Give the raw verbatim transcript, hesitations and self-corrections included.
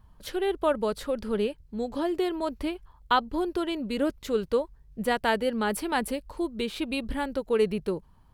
বছরের পর বছর ধরে মুঘলদের মধ্যে আভ্যন্তরীণ বিরোধ চলত, যা তাদের মাঝে মাঝে খুব বেশি বিভ্রান্ত করে দিত।